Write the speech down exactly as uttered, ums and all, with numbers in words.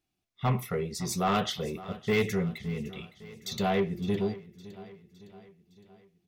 Humphreys is largely a bedroom community, today with little